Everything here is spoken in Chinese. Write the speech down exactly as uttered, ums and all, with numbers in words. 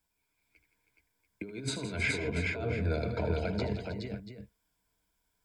有一次呢，是我们单位的搞团建，